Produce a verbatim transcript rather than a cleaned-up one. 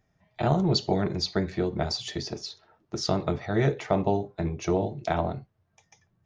Allen was born in Springfield, Massachusetts, the son of Harriet Trumbull and Joel Allen.